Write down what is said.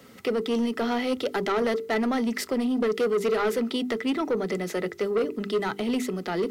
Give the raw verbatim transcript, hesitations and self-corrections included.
के वकील ने कहा है कि अदालत पैनामा लीक्स को नहीं बल्कि वजीर आजम की तकरीरों को मद्देनजर रखते हुए उनकी नाअहली से मुतालिक